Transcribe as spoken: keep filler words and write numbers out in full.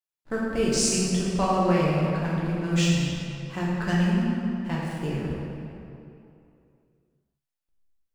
Her face seemed to fall away in a kind of emotion, half cunning, half fear.